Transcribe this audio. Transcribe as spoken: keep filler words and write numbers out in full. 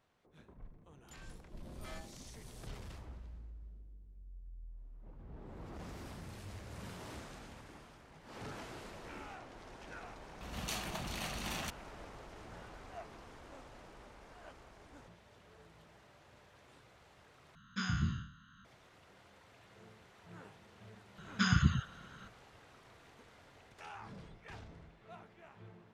Oh no. Oh, shit.